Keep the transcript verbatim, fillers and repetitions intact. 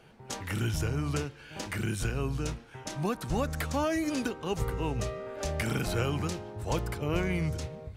Griselda, Griselda, but what kind of gum? Griselda, what kind?